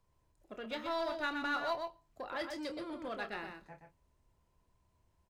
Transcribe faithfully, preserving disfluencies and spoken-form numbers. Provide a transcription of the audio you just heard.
oto jahowo Tamba o ko altine ummuto Dakar